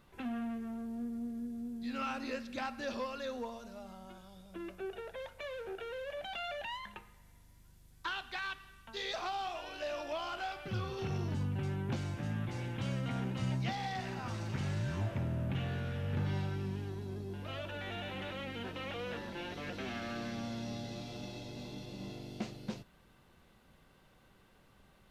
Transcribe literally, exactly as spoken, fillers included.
You know, I just got the holy water. I've got the holy water blue. Yeah.